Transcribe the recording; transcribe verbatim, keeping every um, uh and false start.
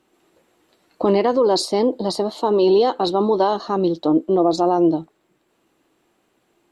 Quan era adolescent, la seva família es va mudar a Hamilton, Nova Zelanda.